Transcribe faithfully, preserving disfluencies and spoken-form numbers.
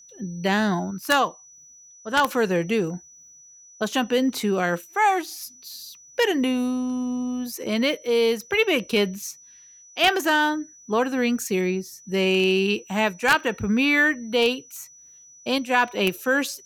down. So, without further ado, let's jump into our first bit of news, and it is pretty big, kids. Amazon Lord of the Rings series. They have dropped a premiere date and dropped a first